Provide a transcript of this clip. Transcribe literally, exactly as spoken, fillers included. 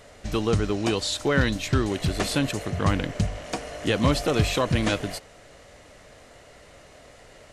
deliver the wheel square and true, which is essential for grinding. Yet most other sharpening methods